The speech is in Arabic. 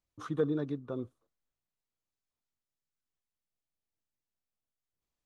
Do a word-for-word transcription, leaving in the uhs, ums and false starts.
مفيدة لينا جدا.